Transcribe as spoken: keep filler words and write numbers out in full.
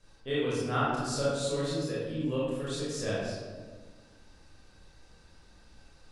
It was not to such sources that he looked for success.